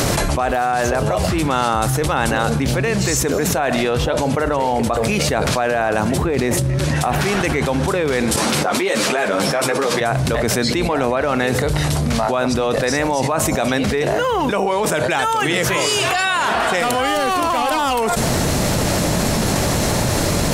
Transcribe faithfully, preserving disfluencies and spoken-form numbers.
Para la próxima semana, diferentes empresarios ya compraron vajillas para las mujeres a fin de que comprueben, también, claro, en carne propia, lo que sentimos los varones cuando tenemos básicamente no. los huevos al plato, no, viejo. Sí. Estamos bien, Zucca, bravos.